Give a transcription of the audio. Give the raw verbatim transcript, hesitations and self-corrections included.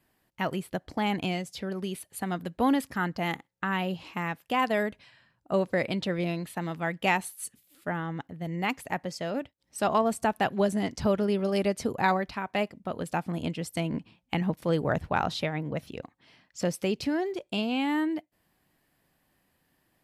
at least the plan is, to release some of the bonus content I have gathered over interviewing some of our guests from the next episode. So all the stuff that wasn't totally related to our topic, but was definitely interesting and hopefully worthwhile sharing with you. So stay tuned, and